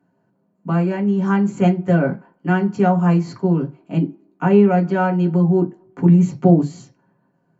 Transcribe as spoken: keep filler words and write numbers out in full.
Bayanihan Centre, Nan Chiau High School and Ayer Rajah Neighbourhood Police Post.